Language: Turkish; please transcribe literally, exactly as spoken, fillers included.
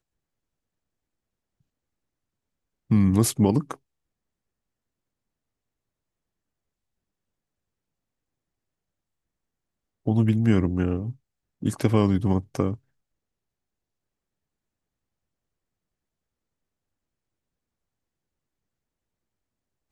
Hmm, nasıl balık? Onu bilmiyorum ya. İlk defa duydum hatta.